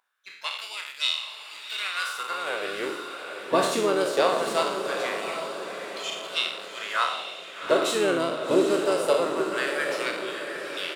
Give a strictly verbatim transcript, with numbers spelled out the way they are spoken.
పక్కవాటిగా ఉత్తరాన southern avenue, పశ్చిమాన శ్యామప్రసాద్ కచేరీ, తూర్పున కొరియా, దక్షిణాన కోల్కతా సబర్బన్ రైల్వే ట్రాక్